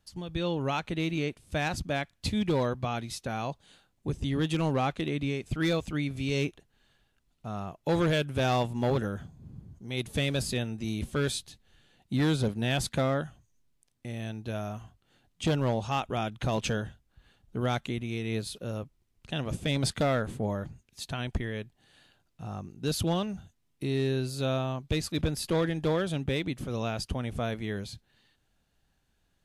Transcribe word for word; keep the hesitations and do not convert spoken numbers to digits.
Oldsmobile Rocket eighty-eight Fastback two-door body style with the original Rocket eighty-eight three oh three V eight uh, overhead valve motor, made famous in the first years of NASCAR and uh, general hot rod culture. The Rock eighty-eight is uh, kind of a famous car for its time period. Um, this one is uh, basically been stored indoors and babied for the last twenty-five years.